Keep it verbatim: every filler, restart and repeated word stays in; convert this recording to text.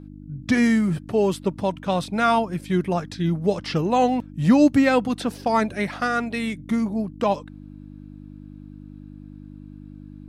do pause the podcast now if you'd like to watch along. You'll be able to find a handy Google Doc